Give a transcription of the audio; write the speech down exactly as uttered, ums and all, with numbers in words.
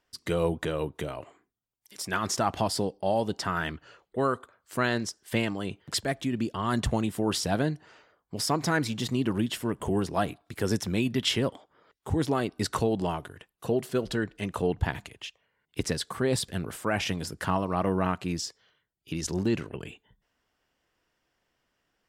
Go, go, go. It's nonstop hustle all the time. Work, friends, family, expect you to be on twenty-four seven. Well, sometimes you just need to reach for a Coors Light because it's made to chill. Coors Light is cold lagered, cold filtered, and cold packaged. It's as crisp and refreshing as the Colorado Rockies. It is literally